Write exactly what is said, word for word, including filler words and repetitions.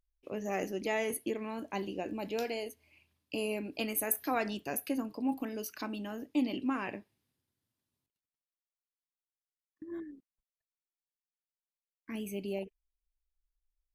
o sea, eso ya es irnos a ligas mayores, eh, en esas cabañitas que son como con los caminos en el mar. Ahí sería,